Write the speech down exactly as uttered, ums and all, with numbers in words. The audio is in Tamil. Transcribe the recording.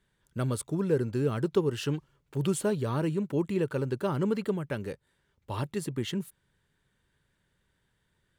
நம்ம ஸ்கூல்ல இருந்து அடுத்த வருஷம் புதுசா யாரையும் போட்டியில கலந்துக்க அனுமதிக்க மாட்டாங்க. பார்ட்டிசிபேஷன்